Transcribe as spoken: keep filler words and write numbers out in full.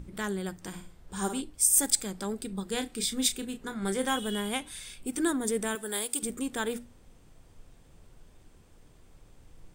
डालने लगता है। भाभी सच कहता हूँ कि बगैर किशमिश के भी इतना मज़ेदार बना है, इतना मज़ेदार बना है कि जितनी तारीफ